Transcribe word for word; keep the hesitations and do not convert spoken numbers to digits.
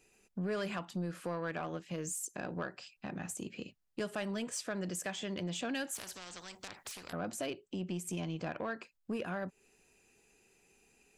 really helped move forward all of his uh, work at Mass C E P. You'll find links from the discussion in the show notes, as well as a link back to our website, e b c n e dot org. We are